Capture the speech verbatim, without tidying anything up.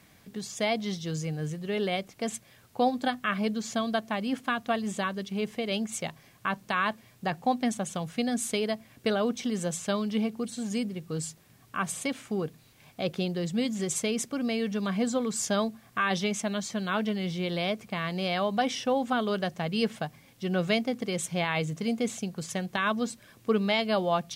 sedes de usinas hidroelétricas contra a redução da tarifa atualizada de referência, a T A R, da compensação financeira pela utilização de recursos hídricos, a CEFUR. É que em dois mil e dezesseis, por meio de uma resolução, a Agência Nacional de Energia Elétrica, a ANEEL, baixou o valor da tarifa de noventa e três reais e trinta e cinco centavos por megawatt